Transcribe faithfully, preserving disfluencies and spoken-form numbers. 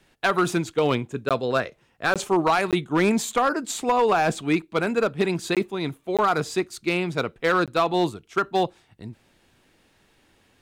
ever since going to Double A. As for Riley Green, started slow last week, but ended up hitting safely in four out of six games, had a pair of doubles, a triple, and